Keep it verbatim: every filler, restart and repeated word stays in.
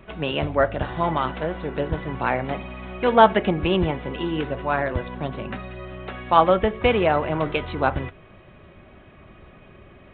me and work at a home office or business environment, you'll love the convenience and ease of wireless printing. Follow this video and we'll get you up and